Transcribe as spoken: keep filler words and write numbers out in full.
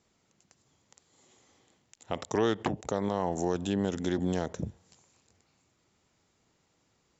открой ютуб канал владимир грибняк